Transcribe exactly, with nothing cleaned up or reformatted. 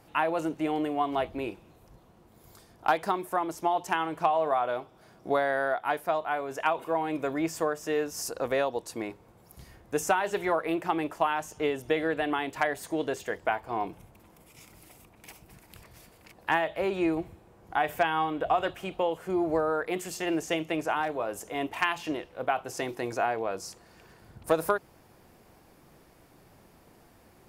I wasn't the only one like me. I come from a small town in Colorado where I felt I was outgrowing the resources available to me. The size of your incoming class is bigger than my entire school district back home. At A U, I found other people who were interested in the same things I was and passionate about the same things I was. For the first